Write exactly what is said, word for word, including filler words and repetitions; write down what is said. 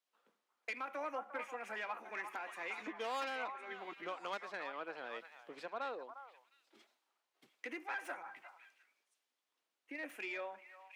He matado a dos personas allá abajo con esta hacha, ¿eh? No, no, no. No, no mates a nadie, no mates a nadie. ¿Por qué se ha parado? ¿Qué te pasa? ¿Tienes frío?